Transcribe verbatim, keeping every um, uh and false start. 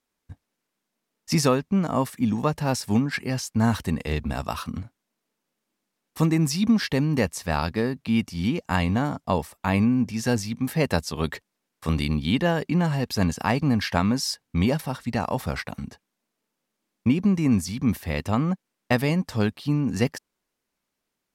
Sie sollten auf Ilúvatars Wunsch erst nach den Elben erwachen. Von den sieben Stämmen der Zwerge geht je einer auf einen dieser sieben Väter zurück, von denen jeder innerhalb seines eigenen Stammes mehrfach wieder auferstand. Neben den sieben Vätern erwähnt Tolkien sechs